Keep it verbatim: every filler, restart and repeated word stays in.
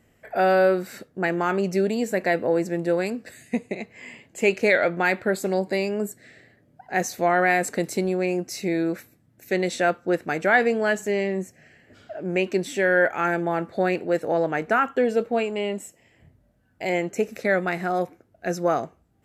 of my mommy duties like I've always been doing. Take care of my personal things as far as continuing to f- finish up with my driving lessons, making sure I'm on point with all of my doctor's appointments, and taking care of my health as well.